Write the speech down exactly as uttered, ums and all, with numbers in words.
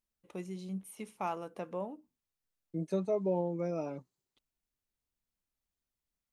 Depois a gente se fala, tá bom? Então tá bom, vai lá.